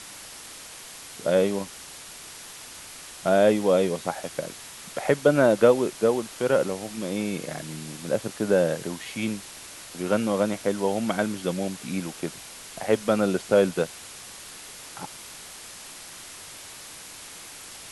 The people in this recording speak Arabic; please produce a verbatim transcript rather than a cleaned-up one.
ايوه ايوه ايوه صح فعلا. بحب انا جو جو الفرق لو هم ايه يعني، من الاخر كده روشين، بيغنوا اغاني حلوه وهم عيال مش دمهم تقيل وكده. احب انا الستايل ده.